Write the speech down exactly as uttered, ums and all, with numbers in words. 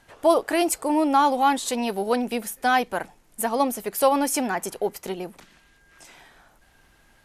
По Кринському на Луганщині вогонь вів снайпер. Загалом зафіксовано сімнадцять обстрілів.